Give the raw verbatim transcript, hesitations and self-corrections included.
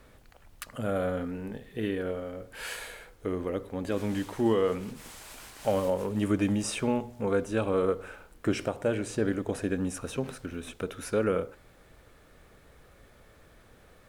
Euh, et euh, euh, voilà, comment dire, donc du coup, euh, en, en, au niveau des missions, on va dire, euh, que je partage aussi avec le conseil d'administration, parce que je ne suis pas tout seul.